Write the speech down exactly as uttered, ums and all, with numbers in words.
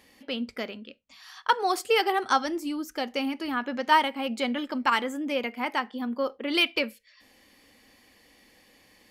Paint करेंगे। अब mostly अगर हम अवन्स यूज़ करते हैं तो यहाँ पे बता रखा है, एक जनरल कंपैरिजन दे रखा है ताकि हमको रिलेटिव